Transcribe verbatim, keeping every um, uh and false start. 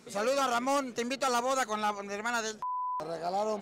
Saluda a Ramón, te invito a la boda con la hermana de él. Me regalaron